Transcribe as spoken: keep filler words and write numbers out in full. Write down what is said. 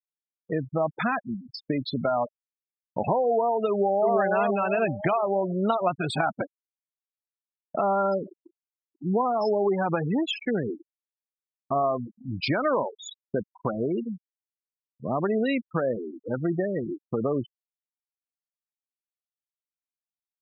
if uh, Patton speaks about a whole world at war and I'm not in it, God will not let this happen. Uh, well, well, we have a history of generals that prayed. Robert E. Lee prayed every day for those